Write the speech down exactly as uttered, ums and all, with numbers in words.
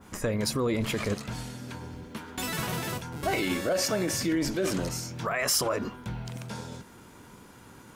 thing. It's really intricate. Hey, wrestling is serious business. Wrestling.